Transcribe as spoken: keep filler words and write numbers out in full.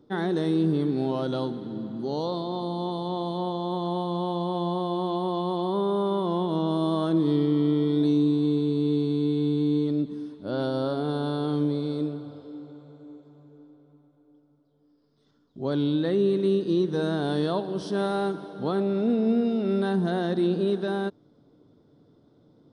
عليهم ولا الضالين آمين والليل إذا يغشى والنهار إذا